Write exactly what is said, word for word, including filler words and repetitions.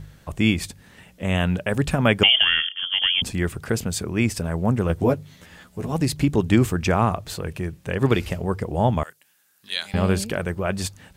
Southeast. And every time I go once a year for Christmas at least, and I wonder, like, what what do all these people do for jobs? Like, it, everybody can't work at Walmart. Yeah. You know, there's guy like, well, I just